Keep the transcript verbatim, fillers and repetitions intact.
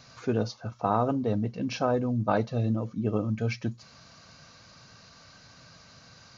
für das Verfahren der Mitentscheidung weiterhin auf Ihre Unterstützung.